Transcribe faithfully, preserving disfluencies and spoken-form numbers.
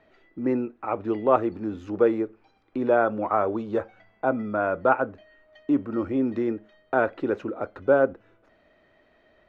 من عبد الله بن الزبير إلى معاوية: أما بعد، ابن هند آكلة الأكباد